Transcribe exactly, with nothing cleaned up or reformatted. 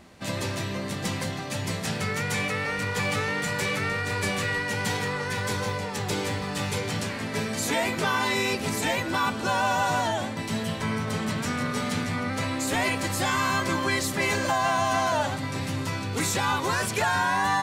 Take my ink and take my blood. Take the time to wish me love. Wish I was gone.